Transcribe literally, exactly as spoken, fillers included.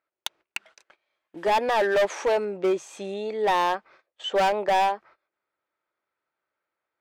Gana lofuem besi la suangga